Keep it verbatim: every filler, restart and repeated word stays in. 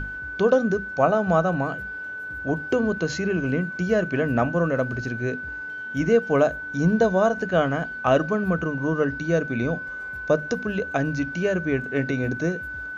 தொடர்ந்து பல மாதமாக ஒட்டுமொத்த சீரியல்களையும் டிஆர்பியில் நம்பர் ஒன் இடம் பிடிச்சிருக்கு. இதே போல் இந்த வாரத்துக்கான அர்பன் மற்றும் ரூரல் டிஆர்பிலையும் பத்து புள்ளி அஞ்சு டிஆர்பி ரேட்டிங் எடுத்து